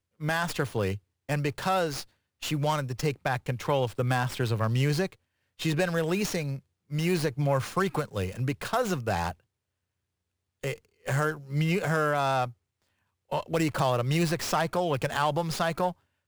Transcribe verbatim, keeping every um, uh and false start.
masterfully, and because she wanted to take back control of the masters of our music, she's been releasing music more frequently, and because of that, it, her her uh, what do you call it? A music cycle, like an album cycle,